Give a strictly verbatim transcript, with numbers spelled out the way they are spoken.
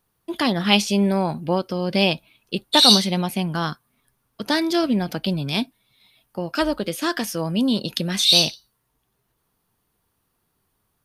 前回の配信の冒頭で言ったかもしれませんが、お誕生日の時にね、こう家族でサーカスを見に行きまして、